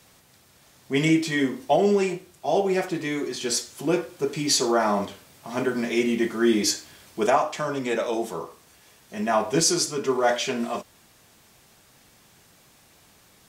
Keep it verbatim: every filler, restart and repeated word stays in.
We need to only, all we have to do is just flip the piece around one hundred eighty degrees without turning it over. And now this is the direction of